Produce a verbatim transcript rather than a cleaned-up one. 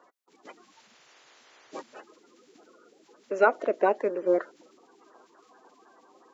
Завтра пятый двор.